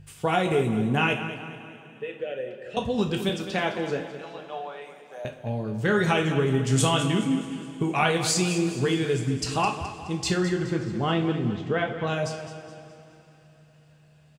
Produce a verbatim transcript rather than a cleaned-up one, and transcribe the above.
Friday night. They've got a couple of defensive tackles at Illinois that are very highly rated. Jer'Zhan Newton, who I have seen rated as the top interior defensive lineman in this draft class.